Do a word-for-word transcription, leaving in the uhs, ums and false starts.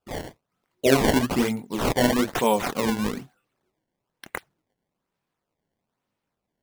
All seating was economy class only.